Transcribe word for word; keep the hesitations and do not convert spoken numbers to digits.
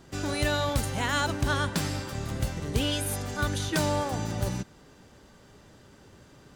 We don't have a pop, at least I'm sure.